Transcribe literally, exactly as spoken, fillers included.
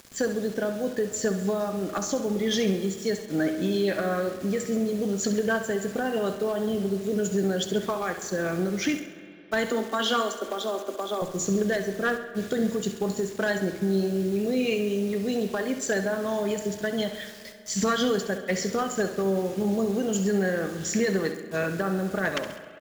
будет работать в особом режиме, естественно. И э, если не будут соблюдаться эти правила, то они будут вынуждены штрафовать э, нарушителей. Поэтому, пожалуйста, пожалуйста, пожалуйста, соблюдайте правила. Никто не хочет портить праздник, ни, ни мы, ни, ни вы, ни полиция, да, но если в стране сложилась такая ситуация, то ну, мы вынуждены следовать э, данным правилам.